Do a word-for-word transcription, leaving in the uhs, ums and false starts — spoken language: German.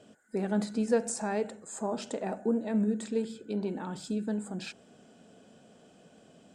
Während dieser Zeit forschte er unermüdlich in den Archiven von